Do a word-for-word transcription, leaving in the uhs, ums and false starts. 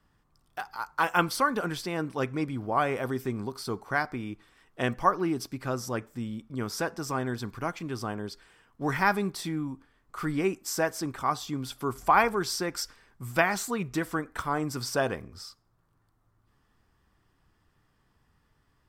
I, I'm starting to understand like maybe why everything looks so crappy, and partly it's because like the you know set designers and production designers were having to create sets and costumes for five or six vastly different kinds of settings.